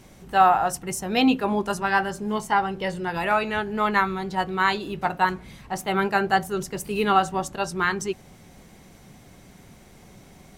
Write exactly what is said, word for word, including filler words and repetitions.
expressament i que moltes vegades no saben què és una garoina, no n'han menjat mai i per tant estem encantats doncs, que estiguin a les vostres mans. I